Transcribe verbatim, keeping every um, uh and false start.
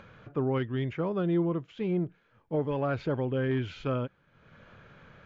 The Roy Green Show, then you would have seen over the last several days uh,